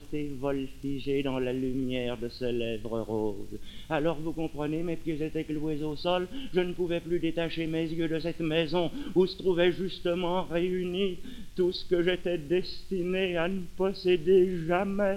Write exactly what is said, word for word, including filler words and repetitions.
tes vols figés dans la lumière de ses lèvres roses. Alors vous comprenez, mes pieds étaient cloués au sol, je ne pouvais plus détacher mes yeux de cette maison où se trouvait justement réuni tout ce que j'étais destiné à ne posséder jamais.